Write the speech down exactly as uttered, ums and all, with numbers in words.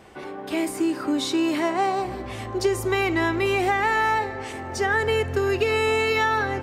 कैसी खुशी है जिसमें नमी है, जाने तू ये